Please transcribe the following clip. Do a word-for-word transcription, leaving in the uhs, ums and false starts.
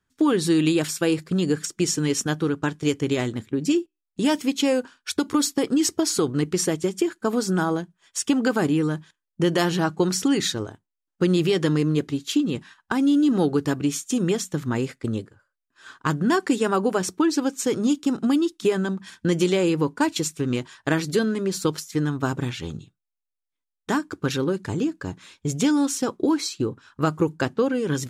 пользую ли я в своих книгах списанные с натуры портреты реальных людей, я отвечаю, что просто не способна писать о тех, кого знала, с кем говорила, да даже о ком слышала. По неведомой мне причине они не могут обрести место в моих книгах. Однако я могу воспользоваться неким манекеном, наделяя его качествами, рожденными собственным воображением. Так пожилой калека сделался осью, вокруг которой развивается